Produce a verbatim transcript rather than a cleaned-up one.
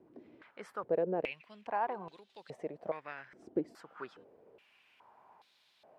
e sto per andare a incontrare un gruppo che si ritrova spesso qui.